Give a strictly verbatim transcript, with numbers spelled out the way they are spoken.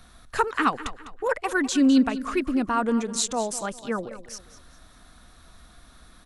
Come out! Whatever do you mean by creeping about under the stalls like earwigs?